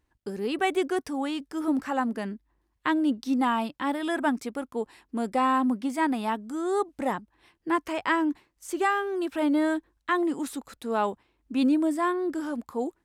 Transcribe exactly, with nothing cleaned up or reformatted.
ओरैबायदि गोथौवै गोहोम खालामगोन! आंनि गिनाय आरो लोरबांथिफोरखौ मोगा मोगि जानाया गोब्राब, नाथाय आं सिगांनिफ्रायनो आंनि उसुखुथुआव बेनि मोजां गोहोमखौ